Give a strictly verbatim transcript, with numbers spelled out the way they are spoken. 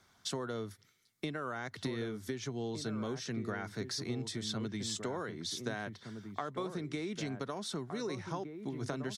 sort of interactive visuals and motion graphics into some of these stories that are both engaging but also really help with understanding